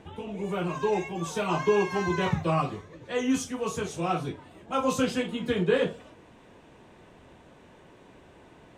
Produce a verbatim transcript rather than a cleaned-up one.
como governador, como senador, como deputado. É isso que vocês fazem. Mas vocês têm que entender